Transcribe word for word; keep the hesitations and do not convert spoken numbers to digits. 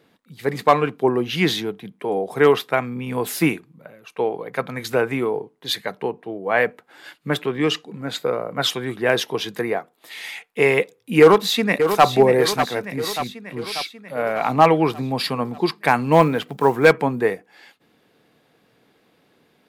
η κυβέρνηση πάνω υπολογίζει ότι το χρέος θα μειωθεί στο εκατόν εξήντα δύο τοις εκατό του ΑΕΠ μέσα στο, μέσα, μέσα στο δύο χιλιάδες είκοσι τρία. Ε, η ερώτηση είναι, ερώτηση θα μπορέσει είναι, να κρατήσει είναι, τους είναι, ε, ανάλογους δημοσιονομικούς κανόνες που προβλέπονται